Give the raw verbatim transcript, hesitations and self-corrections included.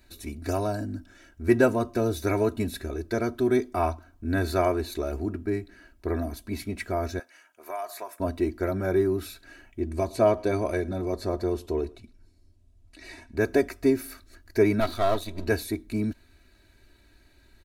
Galén, vydavatel zdravotnické literatury a nezávislé hudby, pro nás písničkáře Václav Matěj Kramerius, je dvacátého a jednadvacátého století. Detektiv, který nachází kdesi kým